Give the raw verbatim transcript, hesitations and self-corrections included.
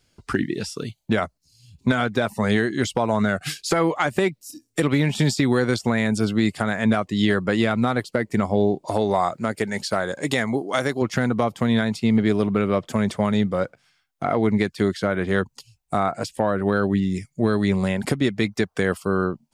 previously. Yeah. No, definitely. You're, you're spot on there. So I think it'll be interesting to see where this lands as we kind of end out the year. But yeah, I'm not expecting a whole a whole lot. I'm not getting excited. Again, I think we'll trend above twenty nineteen, maybe a little bit above twenty twenty, but I wouldn't get too excited here uh, as far as where we where we land. Could be a big dip there for